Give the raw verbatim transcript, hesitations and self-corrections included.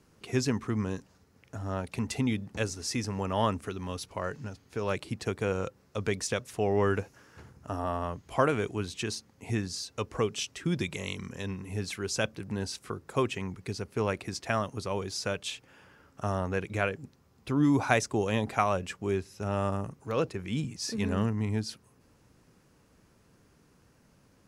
his improvement uh, continued as the season went on for the most part, and I feel like he took a, a big step forward. Uh, part of it was just his approach to the game and his receptiveness for coaching, because I feel like his talent was always such uh, that it got it through high school and college with uh, relative ease. Mm-hmm. You know, I mean, he was